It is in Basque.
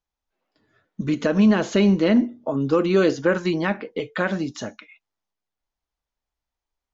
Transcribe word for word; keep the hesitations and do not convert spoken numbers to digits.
Bitamina zein den ondorio ezberdinak ekar ditzake.